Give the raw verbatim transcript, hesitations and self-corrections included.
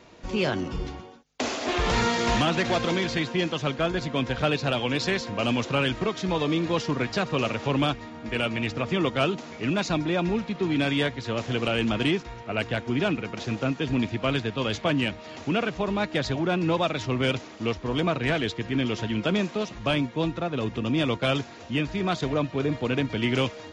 Más de cuatro mil seiscientos alcaldes y concejales aragoneses van a mostrar el próximo domingo su rechazo a la reforma de la administración local en una asamblea multitudinaria que se va a celebrar en Madrid, a la que acudirán representantes municipales de toda España. Una reforma que aseguran no va a resolver los problemas reales que tienen los ayuntamientos, va en contra de la autonomía local y encima aseguran pueden poner en peligro